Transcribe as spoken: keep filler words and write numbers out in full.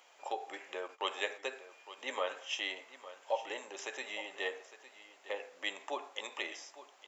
cope with the projected demand, she outlined the strategy that had been put in place.